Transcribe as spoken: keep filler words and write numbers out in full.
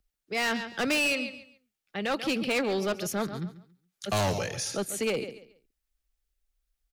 Yeah, I mean, I know King K. Rool's up to something. Let's, Always. Let's see it.